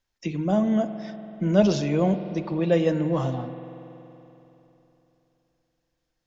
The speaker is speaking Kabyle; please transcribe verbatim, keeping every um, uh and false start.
Tegma n Arezyu deg lwilaya n Wehran.